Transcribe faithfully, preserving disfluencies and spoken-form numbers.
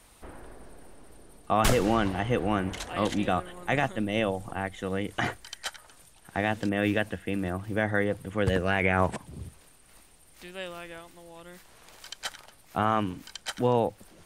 Oh, I hit one. I hit one. Oh, you got. I got the male actually. I got the male. You got the female. You better hurry up before they lag out. Do they lag out in the water? Um. Well,